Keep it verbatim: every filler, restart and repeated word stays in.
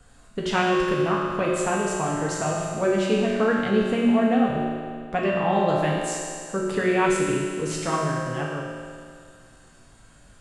The child could not quite satisfy herself whether she had heard anything or no, but in all events, her curiosity was stronger than ever.